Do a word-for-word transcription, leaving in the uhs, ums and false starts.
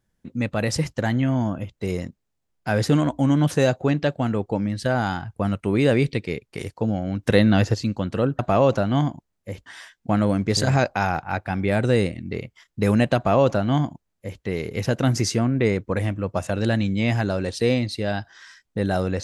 Me parece extraño, este, a veces uno, no- uno no se da cuenta cuando comienza, cuando tu vida, viste, que, que es como un tren a veces sin control, para otra, ¿no? Es cuando empiezas Sí, a, a- a cambiar de, de, de una etapa a otra, ¿no? Este, esa transición de, por ejemplo, pasar de la niñez a la adolescencia, de la adolescencia